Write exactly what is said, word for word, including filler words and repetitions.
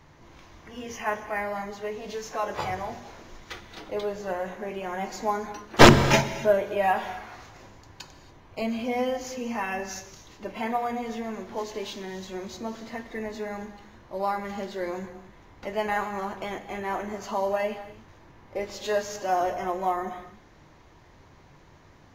he's had firearms, but he just got a panel. It was a Radionics one. But yeah, in his, he has the panel in his room, a pull station in his room, smoke detector in his room, alarm in his room, and then out in, the, and, and out in his hallway, it's just uh, an alarm.